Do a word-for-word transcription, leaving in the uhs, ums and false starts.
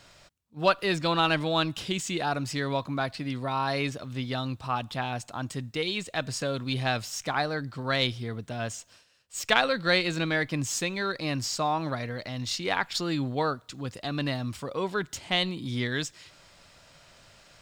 What is going on, everyone? Casey Adams here. Welcome back to the Rise of the Young podcast. On today's episode, we have Skylar Grey here with us. Skylar Grey is an American singer and songwriter, and she actually worked with Eminem for over ten years.